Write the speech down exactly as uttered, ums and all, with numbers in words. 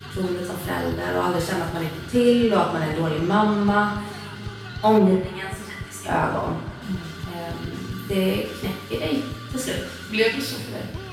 förtroende som förälder och aldrig känna att man inte till och att man är en dålig mamma. Omgivningens kritiska ögon. Mm. Det knäcker dig till slut. Blev det så för dig?